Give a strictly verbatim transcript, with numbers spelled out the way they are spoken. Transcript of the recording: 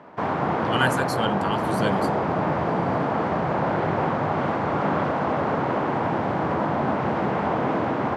طب انا هسألك سؤال، انت عملته ازاي مثلا؟